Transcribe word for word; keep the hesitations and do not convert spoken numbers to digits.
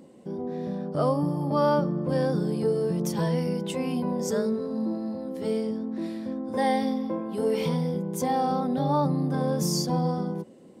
Oh, what will your tired dreams unveil? Let your head down on the soft